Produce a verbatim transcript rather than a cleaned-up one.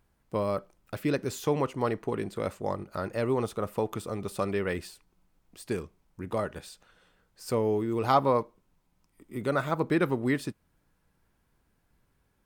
But I feel like there's so much money poured into F one and everyone is going to focus on the Sunday race still, regardless. So you will have a, you're going to have a bit of a weird situation.